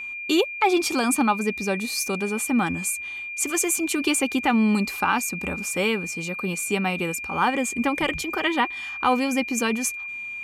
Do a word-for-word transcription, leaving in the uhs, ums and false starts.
E a gente lança novos episódios todas as semanas. Se você sentiu que esse aqui tá muito fácil pra você, você já conhecia a maioria das palavras, então quero te encorajar a ouvir os episódios